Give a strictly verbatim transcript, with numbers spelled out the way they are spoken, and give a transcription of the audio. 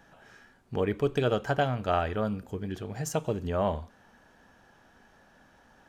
뭐 리포트가 더 타당한가 이런 고민을 조금 했었거든요.